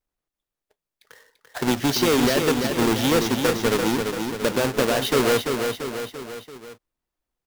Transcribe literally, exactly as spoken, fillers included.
Edifici aïllat de tipologia super jardí, de planta baixa i dos